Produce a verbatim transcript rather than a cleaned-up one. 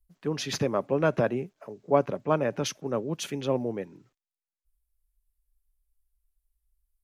Té un sistema planetari amb quatre planetes coneguts fins al moment.